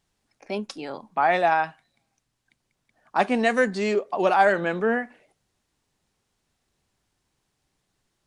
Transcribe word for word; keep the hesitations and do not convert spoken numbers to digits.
Thank you. Baila. I can never do what I remember.